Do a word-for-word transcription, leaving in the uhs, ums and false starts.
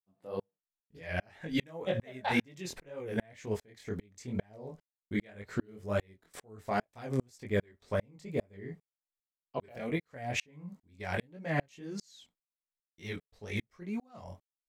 though. Yeah, you know, and they, they did just put out an actual fix for Big Team Battle. We got a crew of like four or five, five of us together playing together okay. without it crashing. We got into matches. It played pretty well.